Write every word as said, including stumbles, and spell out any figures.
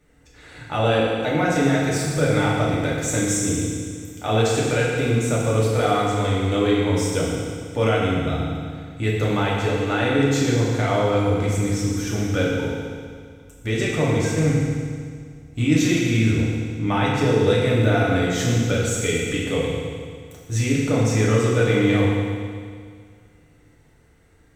Ale ak máte nejaké super nápady, tak sem s nimi. Ale ešte predtým sa porozprávam s mojím novým hosťom. Poradím vám. Je to majiteľ najväčšieho kávového biznisu v Šumperku. Viete, koho myslím? Jiří Gizu, majiteľ legendárnej šumperskej pikovy. S Jirkom si rozoberiem jeho